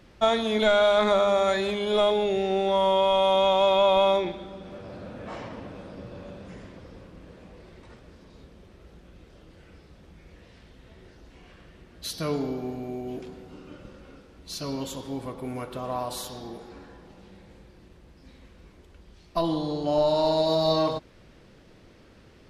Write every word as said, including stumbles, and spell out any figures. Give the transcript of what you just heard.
لا إله إلا الله استووا سووا صفوفكم وتراصوا. الله